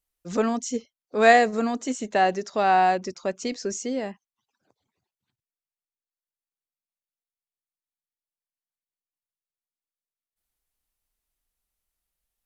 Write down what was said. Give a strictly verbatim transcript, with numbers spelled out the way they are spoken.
Volontiers. Ouais, volontiers si t'as deux trois deux trois tips aussi. euh.